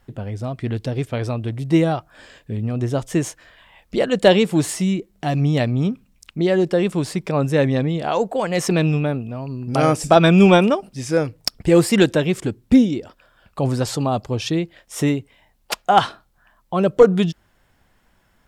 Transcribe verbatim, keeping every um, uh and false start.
Et par exemple, il y a le tarif, par exemple, de l'U D A, l'Union des artistes. Puis il y a le tarif aussi ami-ami. Mais il y a le tarif aussi quand on dit ami-ami. Ah, au quoi on est, c'est même nous-mêmes. Non, non ben, c'est pas même nous-mêmes, non? C'est ça. Puis il y a aussi le tarif le pire qu'on vous a sûrement approché. C'est « Ah, on n'a pas de budget.